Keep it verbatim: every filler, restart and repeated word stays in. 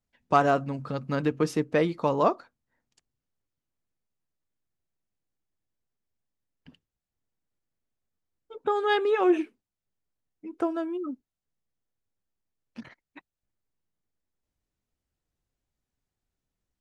parado num canto, não. Depois você pega e coloca? Então não é miojo. Então não é miojo.